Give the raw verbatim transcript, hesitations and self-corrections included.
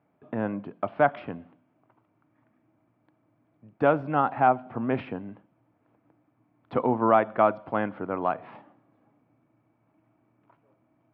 and affection does not have permission to override God's plan for their life.